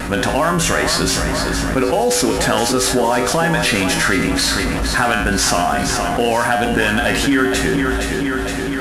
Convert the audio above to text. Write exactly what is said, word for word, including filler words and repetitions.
into arms races, but also it tells us why climate change treaties haven't been signed or haven't been adhered to.